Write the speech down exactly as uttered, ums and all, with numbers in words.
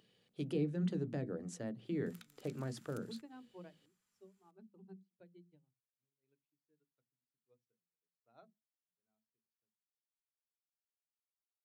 He gave them to the beggar and said, "Here, take my spurs." Pojďte nám poradit, co máme v tomhle případě dělat. Nejlepší se do takové situace nedostat, aby nás ty ostatní